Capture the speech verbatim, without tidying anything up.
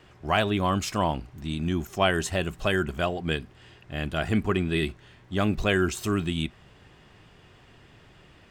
Riley Armstrong, the new Flyers head of player development, and uh, him putting the young players through the